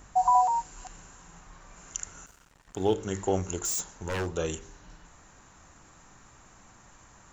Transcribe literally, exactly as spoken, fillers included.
плотный комплекс валдай